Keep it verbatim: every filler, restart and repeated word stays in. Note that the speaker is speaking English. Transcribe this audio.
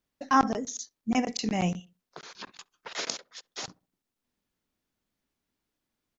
To others, never to me.